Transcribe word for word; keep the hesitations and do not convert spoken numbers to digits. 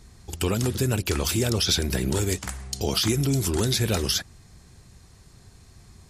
Doctorándote en arqueología a los sesenta y nueve o siendo influencer a los